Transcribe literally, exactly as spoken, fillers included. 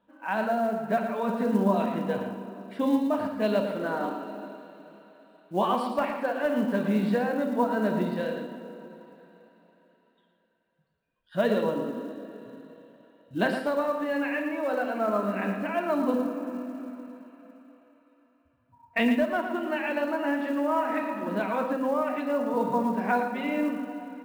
على دعوة واحدة ثم اختلفنا وأصبحت أنت في جانب وأنا في جانب، خيرا، لست راضيا عني ولا أنا راضي عنك. تعال ننظر، عندما كنا على منهج واحد ودعوة واحدة وأخوة متحابين